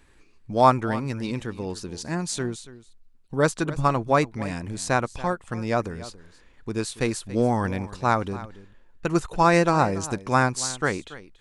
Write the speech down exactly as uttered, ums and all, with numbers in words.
wandering in the intervals of his answers, rested upon a white man who sat apart from the others, with his face worn and clouded, but with quiet eyes that glanced straight,